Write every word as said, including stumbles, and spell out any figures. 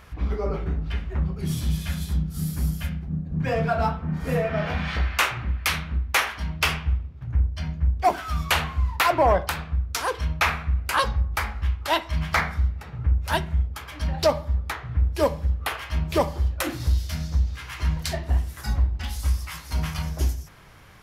Pega lá, pega lá. Oh, amor. Ai, ai, ai, ai. Tchau, tchau, tchau.